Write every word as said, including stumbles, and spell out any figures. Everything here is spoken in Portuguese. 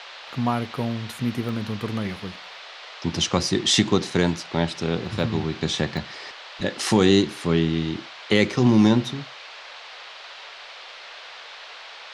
que marcam definitivamente um torneio, Rui? Portanto, a Escócia ficou de frente com esta República Checa. Foi, foi, é aquele momento